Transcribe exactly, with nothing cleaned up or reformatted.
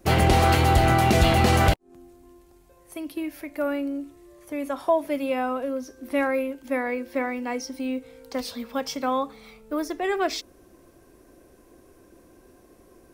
Thank you for going through the whole video. It was very, very, very nice of you to actually watch it all. It was a bit of a sh